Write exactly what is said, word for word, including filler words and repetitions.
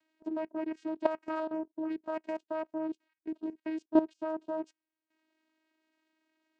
Like what you should talk about, we podcast platforms, include Facebook, SoundCloud.